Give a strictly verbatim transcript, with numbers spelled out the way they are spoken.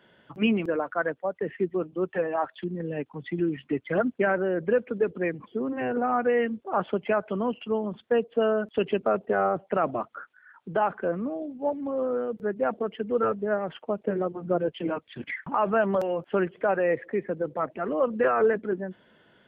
minim de la care poate fi vândute acțiunile Consiliului Județean, iar dreptul de preemțiune îl are asociatul nostru, în speță societatea Strabag. Dacă nu, vom vedea procedura de a scoate la vânzare acele acțiuni. Avem o solicitare scrisă de partea lor de a le prezenta